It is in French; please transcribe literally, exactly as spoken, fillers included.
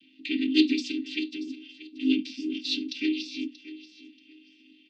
que le méga centré doit pouvoir centraliser